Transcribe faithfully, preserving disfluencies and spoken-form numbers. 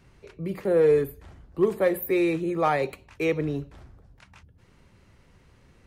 because Blueface said he like Ebony.